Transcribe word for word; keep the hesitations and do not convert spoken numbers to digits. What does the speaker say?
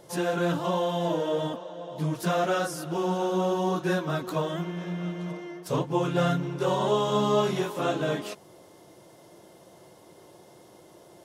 تره ها دورتر از بعد مکان تا بلندای فلک